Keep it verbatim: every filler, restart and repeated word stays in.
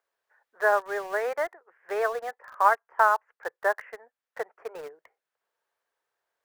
The related Valiant Hardtops production continued.